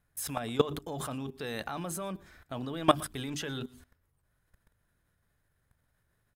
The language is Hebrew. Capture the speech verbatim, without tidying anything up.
עצמאיות או חנות אמזון. אנחנו מדברים על מכפילים של